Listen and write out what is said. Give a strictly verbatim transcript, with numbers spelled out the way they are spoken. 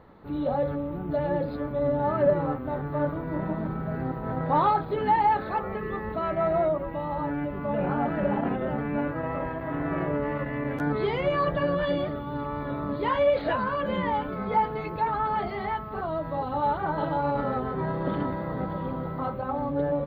देश में आया न करूं फासले खत्म करो बात बढ़ाया ये अदाएं ये इशारे ये निगाहें तौबा अदाओं